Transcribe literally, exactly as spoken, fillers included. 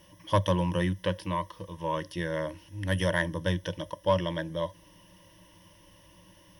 hatalomra juttatnak, vagy nagy arányba bejuttatnak a parlamentbe,